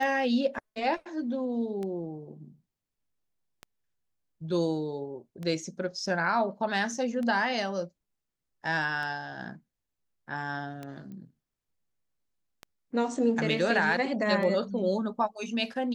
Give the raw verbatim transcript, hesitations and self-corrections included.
aí, a mulher do, do, desse profissional começa a ajudar ela a, a, Nossa, me a interessei de melhorar o terror verdade. noturno com alguns mecanismos